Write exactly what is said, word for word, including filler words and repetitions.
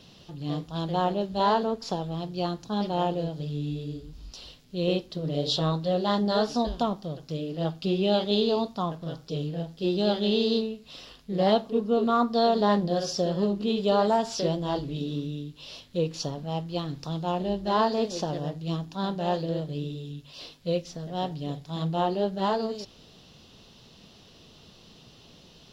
Bien trimballe-balle, que ça va bien trimballerie. Et tous les gens de la noce ont emporté leur quillerie, ont emporté leur quillerie. Le plus gourmand de la noce oublia la sienne à lui. Et que ça va bien trimballe-balle, et que ça va bien trimballerie. Et que ça va bien trimballe-balle.